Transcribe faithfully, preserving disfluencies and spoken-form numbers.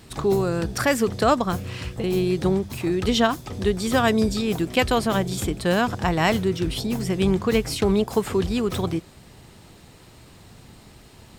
jusqu'au treize octobre. Et donc euh, déjà, de dix heures à midi et de quatorze heures à dix-sept heures, à la halle de Diolfi, vous avez une collection Microfolie autour des